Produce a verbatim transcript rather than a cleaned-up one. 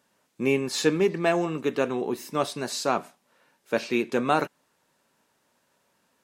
Ni'n symud mewn gyda nhw wythnos nesaf, felly dyma'r